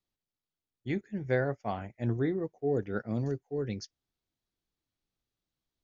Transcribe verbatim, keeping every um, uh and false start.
You can verify and re-record your own recordings.